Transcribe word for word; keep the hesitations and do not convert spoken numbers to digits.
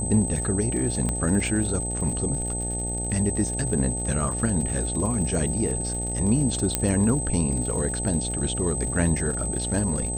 been decorators and furnishers up from Plymouth, and it is evident that our friend has large ideas and means to spare no pains or expense to restore the grandeur of his family.